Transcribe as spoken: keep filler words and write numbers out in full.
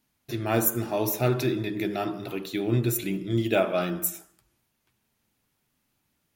Die meisten Haushalte in den genannten Regionen des linken Niederrheins.